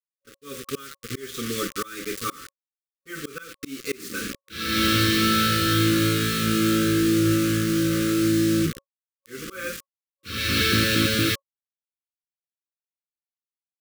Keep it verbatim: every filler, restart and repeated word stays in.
At twelve o'clock, here's some more dry guitar. Here without the eighth note. Here's with.